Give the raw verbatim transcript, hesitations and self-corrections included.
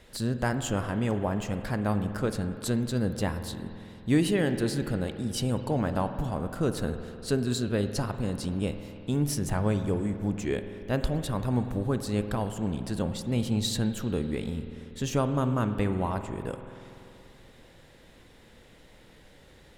只是单纯还没有完全看到你课程真正的价值。有一些人则是可能以前有购买到不好的课程，甚至是被诈骗的经验，因此才会犹豫不决。但通常他们不会直接告诉你这种内心深处的原因，是需要慢慢被挖掘的。